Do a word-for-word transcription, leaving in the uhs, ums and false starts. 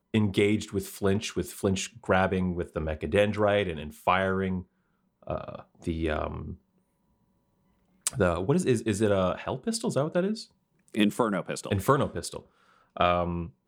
engaged with Flinch, with Flinch grabbing with the mechadendrite and, and firing uh, the um, the what is is is it a hell pistol? Is that what that is? Inferno pistol. Inferno pistol. Um,